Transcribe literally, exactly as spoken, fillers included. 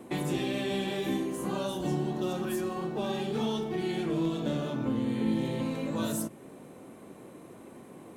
День хвалу Твою поет природа, мы